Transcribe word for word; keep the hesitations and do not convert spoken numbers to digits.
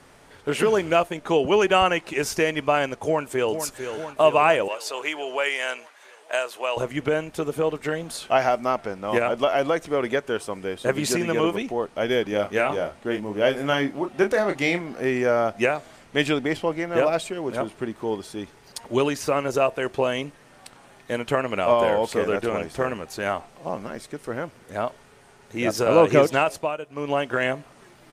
There's really nothing cool. Willie Donick is standing by in the cornfields Cornfield. of Iowa, so he will weigh in as well. Have you been to the Field of Dreams? I have not been, no. Yeah. I'd, li- I'd like to be able to get there someday. So have you seen the movie? I did, yeah. Yeah? Yeah, great movie. I, and I w- didn't they have a game, a uh, yeah. Major League Baseball game there yep. last year, which yep. was pretty cool to see. Willie's son is out there playing in a tournament out oh, there. Okay. So they're That's doing nice, tournaments, yeah. Oh, nice. Good for him. Yeah. He's, yeah. Hello, uh, he's not spotted Moonlight Graham.